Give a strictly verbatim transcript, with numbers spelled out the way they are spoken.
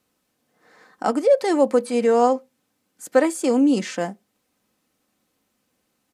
«А где ты его потерял?» – спросил Миша.